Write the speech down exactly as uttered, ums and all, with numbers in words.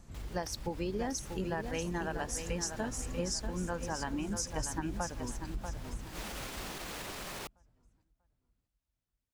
Les pubilles i la reina de les festes és un dels elements que s'han perdut.